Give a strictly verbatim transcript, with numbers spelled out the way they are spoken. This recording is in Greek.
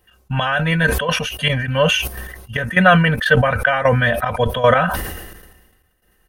Μα αν είναι τόσος κίνδυνος, γιατί να μην ξεμπαρκάρωμε από τώρα;